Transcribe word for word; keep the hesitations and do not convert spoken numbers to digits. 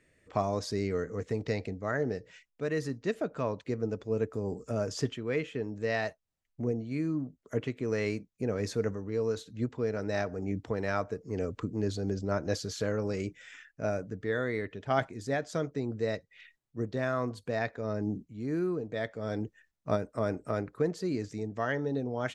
policy or, or think tank environment. But is it difficult, given the political uh, situation, that when you articulate, you know, a sort of a realist viewpoint on that, when you point out that, you know, Putinism is not necessarily uh, the barrier to talk, is that something that redounds back on you and back on on on on Quincy? Is the environment in Washington